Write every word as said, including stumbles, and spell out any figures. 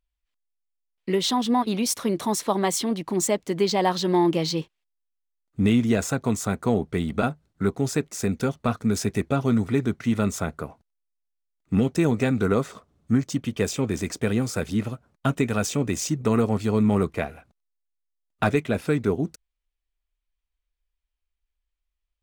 Le changement illustre une transformation du concept déjà largement engagé. Né il y a cinquante-cinq ans aux Pays-Bas, le Concept Center Park ne s'était pas renouvelé depuis vingt-cinq ans. Montée en gamme de l'offre, multiplication des expériences à vivre, intégration des sites dans leur environnement local. Avec la feuille de route,